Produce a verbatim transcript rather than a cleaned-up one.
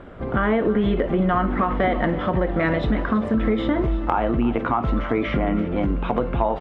I lead the nonprofit and public management concentration. I lead a concentration in public policy